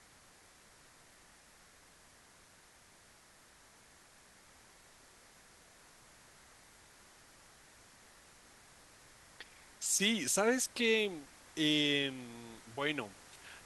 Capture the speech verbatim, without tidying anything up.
Sí, sabes que, em, bueno.